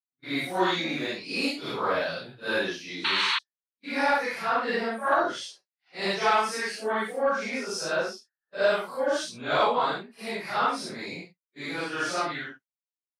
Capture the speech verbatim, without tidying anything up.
before you even eat the bread, that is Jesus, you have to come to him first. And in John six forty-four, Jesus says that, of course, no one can come to me, because there's some of your